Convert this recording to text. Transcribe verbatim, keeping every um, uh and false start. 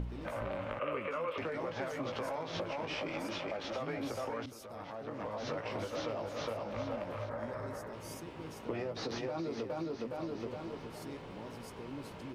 We can illustrate what happens to all such machines by studying the force of the hydrofoil section itself. We have suspended the